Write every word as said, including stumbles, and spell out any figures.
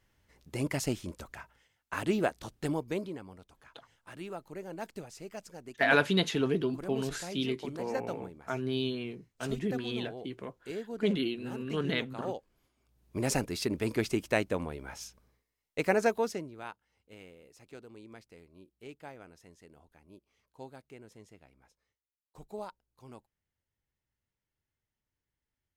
電化製品とか、あるいはとっても便利なものとか、あるいはこれがなくては生活ができない。Alla fine ce lo vedo un po' uno stile tipo anni, anni duemila tipo. Quindi non è brutto. 皆さんと一緒に勉強していきたいと思います。え金沢高専には、えー、先ほども言いましたように英会話の先生のほかに工学系の先生がいます。ここはこの